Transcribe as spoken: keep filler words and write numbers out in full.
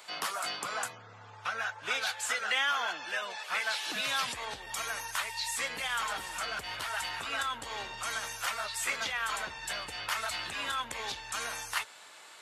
Bitch, sit down. Be humble. Sit down. Be humble. Sit down. Be humble.